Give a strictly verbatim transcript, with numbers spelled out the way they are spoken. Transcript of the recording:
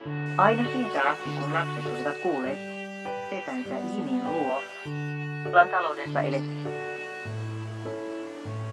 Aina siitä asti, kun lapset olivat kuulleet setänsä Jimin luo, taloudessa elettiin.